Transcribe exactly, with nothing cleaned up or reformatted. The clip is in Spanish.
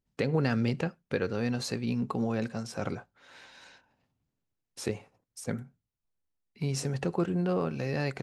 Tengo una meta, pero todavía no sé bien cómo voy a alcanzarla. Sí, se- y se me está ocurriendo la idea de